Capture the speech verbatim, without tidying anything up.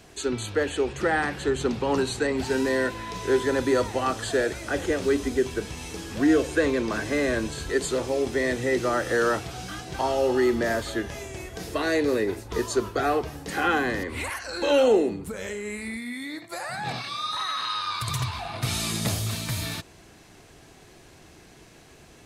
Some special tracks or some bonus things in there. There's going to be a box set. I can't wait to get the real thing in my hands. It's the whole Van Hagar era, all remastered. Finally, it's about time. Boom! Baby.